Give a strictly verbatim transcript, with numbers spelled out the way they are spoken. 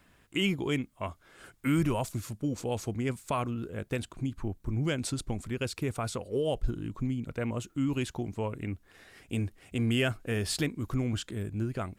ikke gå ind og øge det offentlige forbrug for at få mere fart ud af dansk økonomi på, på nuværende tidspunkt, for det risikerer faktisk at overophede økonomien, og dermed også øge risikoen for en, en, en mere øh, slem økonomisk øh, nedgang.